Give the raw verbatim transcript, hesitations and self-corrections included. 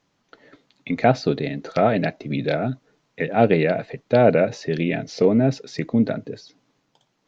En caso de entrar en actividad, el área afectada serían zonas circundantes.